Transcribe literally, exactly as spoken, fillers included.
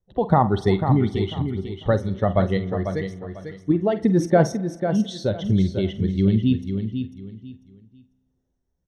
Conversation, communications, communications with President Trump on January sixth. We'd like to discuss, discuss each such communication with you in detail.